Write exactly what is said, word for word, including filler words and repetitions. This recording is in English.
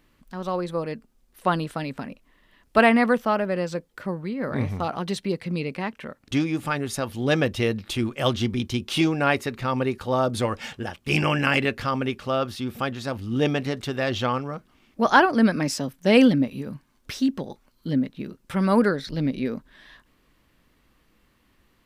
I was always voted funny, funny, funny. But I never thought of it as a career. Mm-hmm. I thought I'll just be a comedic actor. Do you find yourself limited to L G B T Q nights at comedy clubs or Latino night at comedy clubs? Do you find yourself limited to that genre? Well, I don't limit myself. They limit you. People limit you. Promoters limit you.